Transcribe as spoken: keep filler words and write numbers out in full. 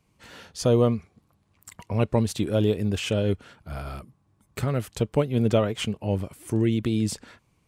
So um, I promised you earlier in the show uh, kind of to point you in the direction of freebies.